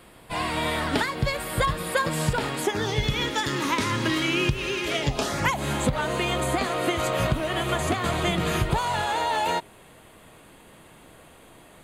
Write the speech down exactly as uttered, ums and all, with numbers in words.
Life is so, so short to live unhappily. Hey, so I'm being selfish, putting myself in.